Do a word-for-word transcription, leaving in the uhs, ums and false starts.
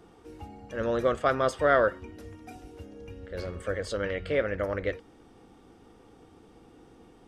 And I'm only going five miles per hour. Because I'm freaking swimming in a cave and I don't want to get